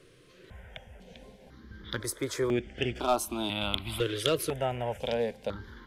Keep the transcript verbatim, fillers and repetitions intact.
Обеспечивают прекрасную визуализацию данного проекта.